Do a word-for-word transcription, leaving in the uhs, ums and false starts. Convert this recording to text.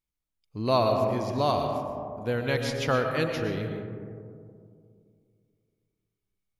Love is love. Their next chart entry,